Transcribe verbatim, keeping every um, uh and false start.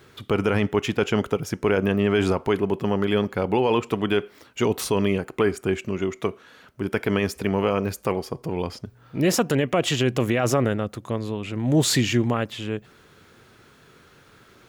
super drahým počítačom, ktoré si poriadne ani nevieš zapojiť, lebo to má milión káblov, ale už to bude, že od Sony, jak PlayStationu, že už to bude také mainstreamové a nestalo sa to vlastne. Mne sa to nepáči, že je to viazané na tú konzolu, že musíš ju mať, že